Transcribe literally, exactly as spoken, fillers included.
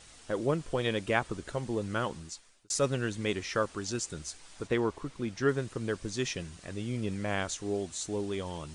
At one point in a gap of the Cumberland Mountains, the Southerners made a sharp resistance, but they were quickly driven from their position, and the Union mass rolled slowly on.